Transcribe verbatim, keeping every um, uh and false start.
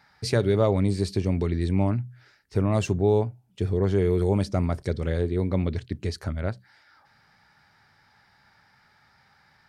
Στα του επαγωνίζεστε στον πολιτισμό, θέλω να σου πω και θωρώ σε εγώ μες στα μάτια τώρα, γιατί εγώ κάνω τερτυπικές κάμερας.